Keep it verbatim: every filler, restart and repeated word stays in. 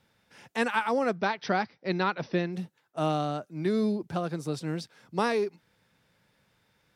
And I, I want to backtrack and not offend uh, new Pelicans listeners. My